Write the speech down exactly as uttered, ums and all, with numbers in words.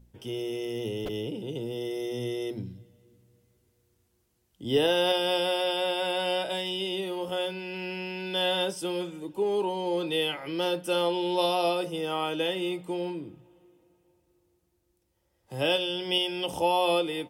يا أيها الناس اذكروا نعمة الله عليكم هل من خالق